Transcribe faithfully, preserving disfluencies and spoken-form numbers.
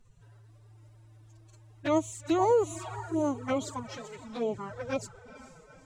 There's, there are four mouse functions we can go over, and that's